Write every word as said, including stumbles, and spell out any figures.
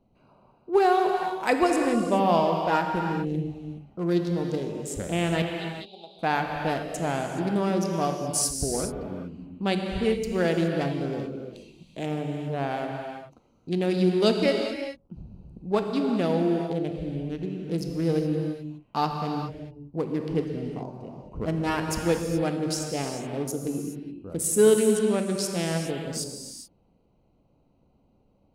Well, I wasn't involved back in the original days, Okay. and I think even the fact that uh, even though I was involved in sport, my kids were at a younger age, and uh, you know, you look at what you know in a community is really often what your kids are involved in. Correct. And that's what you understand. Those are the Right. facilities you understand, they're the